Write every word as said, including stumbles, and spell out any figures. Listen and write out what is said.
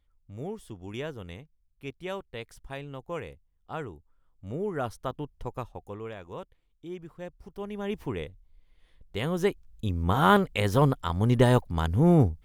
মোৰ চুবুৰীয়াজনে কেতিয়াও tax file নকৰে আৰু মোৰ ৰাস্তাটোত থকা সকলোৰে আগত এই বিষয়ে ফুটনি মাৰি ফুৰে। তেওঁ যে ইমান এজন আমনিদায়ক মানুহ।